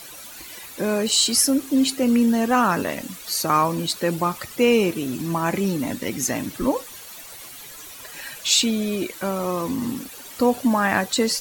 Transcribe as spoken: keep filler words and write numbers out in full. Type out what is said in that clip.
Și sunt niște minerale sau niște bacterii marine, de exemplu, și tocmai acest